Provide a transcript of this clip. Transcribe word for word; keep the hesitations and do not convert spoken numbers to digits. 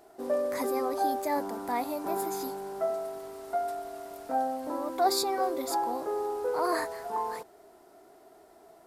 風邪をひいちゃうと大変ですし。私のですか？あ、